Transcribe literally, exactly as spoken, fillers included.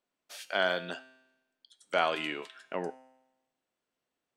N value, and we're